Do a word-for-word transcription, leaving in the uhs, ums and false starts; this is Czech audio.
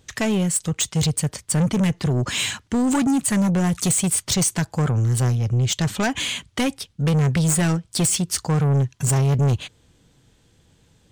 je sto čtyřicet centimetrů. Původní cena byla tisíc tři sta korun za jedny štafle, teď by nabízel tisíc korun za jedny.